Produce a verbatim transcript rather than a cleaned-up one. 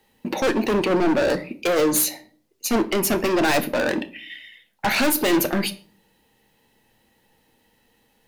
Important thing to remember is, some, and something that I've learned, our husbands are